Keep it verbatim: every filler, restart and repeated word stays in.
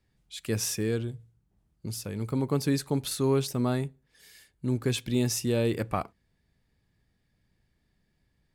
esquecer, não sei, nunca me aconteceu isso com pessoas também, nunca experienciei, epá,